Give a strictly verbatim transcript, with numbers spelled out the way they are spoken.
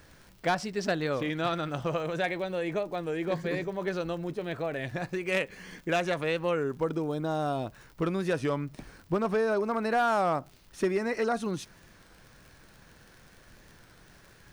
Casi te salió. Sí, no, no, no. O sea que cuando dijo, cuando dijo Fede como que sonó mucho mejor, ¿eh? Así que gracias, Fede, por, por tu buena pronunciación. Bueno, Fede, de alguna manera se viene el Asunción.